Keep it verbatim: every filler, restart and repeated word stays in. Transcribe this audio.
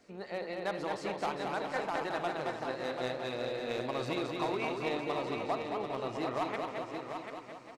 النبذ بسيط عن المركز. عندنا مركز مناظير قوي، مناظير بطن ومناظير رحم.